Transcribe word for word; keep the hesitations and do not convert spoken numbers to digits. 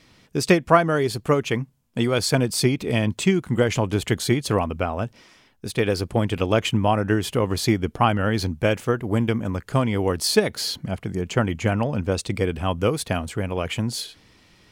The state primary is approaching. A U S Senate seat and two congressional district seats are on the ballot. The state has appointed election monitors to oversee the primaries in Bedford, Windham, and Laconia Ward six after the Attorney General investigated how those towns ran elections.